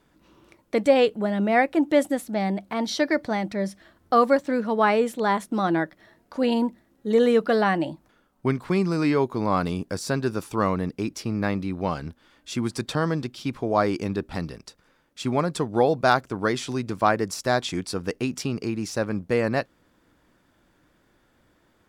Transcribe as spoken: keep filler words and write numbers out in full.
the date when American businessmen and sugar planters overthrew Hawaii's last monarch, Queen Liliuokalani. When Queen Liliuokalani ascended the throne in eighteen ninety-one, she was determined to keep Hawaii independent. She wanted to roll back the racially divided statutes of the eighteen eighty-seven Bayonet